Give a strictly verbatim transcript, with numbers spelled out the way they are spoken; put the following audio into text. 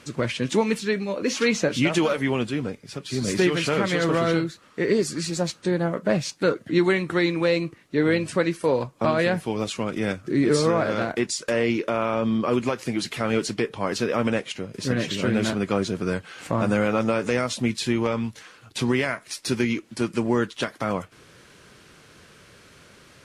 The question. Do you want me to do more this research? You stuff? do whatever you want to do, mate. It's up to you, mate. Stephen's Cameo Rose. It is. This is us doing our best. Look, you were in Green Wing. You were in twenty-four. I'm are you? twenty-four. That's right. Yeah. You're all right uh, at that. It's a. Um, I would like to think it was a cameo. It's a bit part. It's a, I'm an extra. Essentially, an extra, I know some that? of the guys over there, Fine. and they're and uh, they asked me to um to react to the to the word Jack Bauer.